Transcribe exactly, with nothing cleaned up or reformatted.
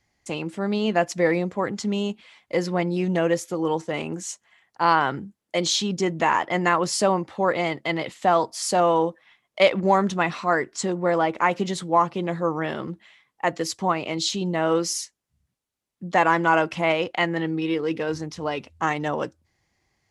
same for me. That's very important to me, is when you notice the little things. Um, and she did that. And that was so important. And it felt so, it warmed my heart to where like I could just walk into her room at this point and she knows that I'm not okay. And then immediately goes into like, I know what